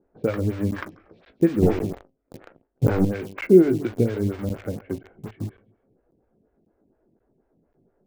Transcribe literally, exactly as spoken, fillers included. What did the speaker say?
television, indoors, and as true as the day they were manufactured, which is